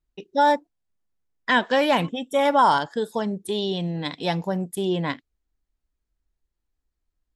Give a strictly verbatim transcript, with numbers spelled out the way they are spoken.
ก็อ่ะก็อย่างที่เจ๊บอกอะคือคนจีนอ่ะอย่างคนจีนอ่ะ